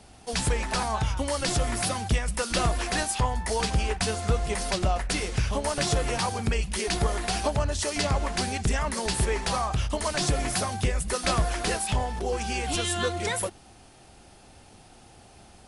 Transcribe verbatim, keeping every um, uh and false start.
Fake on. I wanna show you some gangsta love. This homeboy here just looking for love. Yeah, I wanna show you how we make it work. I wanna show you how we bring it down, no fake on. I wanna show you some gangsta love. This homeboy here just looking for